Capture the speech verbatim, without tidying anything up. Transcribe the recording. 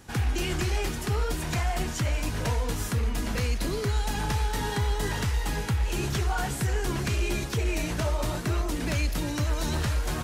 Bir dilek tut gerçek olsun Beytullah. İyi ki varsın, iyi ki doğdun Beytullah.